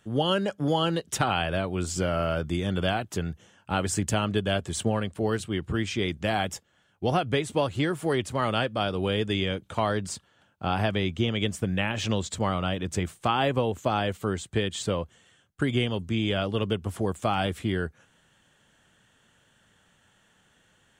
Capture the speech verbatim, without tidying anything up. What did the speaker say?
one one tie. That was uh, the end of that, and obviously Tom did that this morning for us. We appreciate that. We'll have baseball here for you tomorrow night, by the way. The uh, Cards uh, have a game against the Nationals tomorrow night. It's a five oh five first pitch, so pregame will be a little bit before five here.